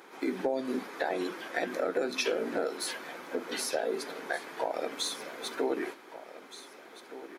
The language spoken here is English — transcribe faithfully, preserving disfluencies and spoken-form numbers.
He was born in Time and other journals publicized McCallum's story.